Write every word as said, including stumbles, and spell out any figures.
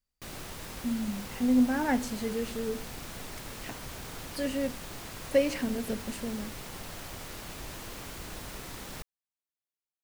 嗯，他那个妈妈其实就是，就是非常的怎么说呢？